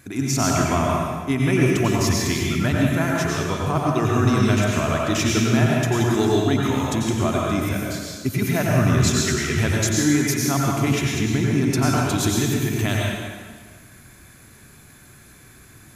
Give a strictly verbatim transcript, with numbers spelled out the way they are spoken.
Inside your body. In May of twenty sixteen, the manufacturer of a popular hernia mesh product issued a mandatory global recall due to product defects. If you've had hernia surgery and have experienced complications, you may be entitled to significant cash.